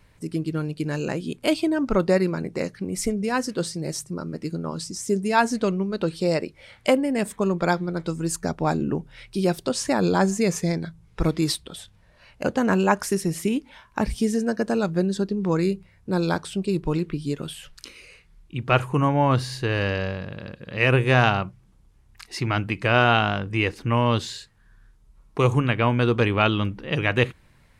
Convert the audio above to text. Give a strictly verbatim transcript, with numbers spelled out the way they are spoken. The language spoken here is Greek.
την κοινωνική αλλαγή. Έχει έναν προτέρημα η τέχνη, συνδυάζει το συναίσθημα με τη γνώση, συνδυάζει το νου με το χέρι. Δεν είναι εύκολο πράγμα να το βρεις κάπου αλλού. Και γι' αυτό σε αλλάζει εσένα, πρωτίστως. Ε, όταν αλλάξεις εσύ, αρχίζεις να καταλαβαίνεις ότι μπορεί να αλλάξουν και οι υπόλοιποι γύρω σου. Υπάρχουν όμως ε, έργα σημαντικά διεθνώς που έχουν να κάνουν με το περιβάλλον, έργα τέχνη.